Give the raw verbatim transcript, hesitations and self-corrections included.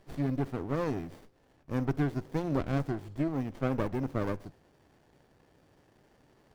you in different ways. And but there's a thing what authors do when you're trying to identify that's a